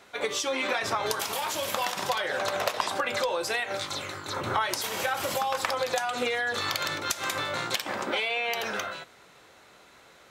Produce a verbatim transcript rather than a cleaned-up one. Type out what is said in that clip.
I can show you guys how it works. Watch those balls fire. It's pretty cool, isn't it? Alright, so we've got the balls coming down here. And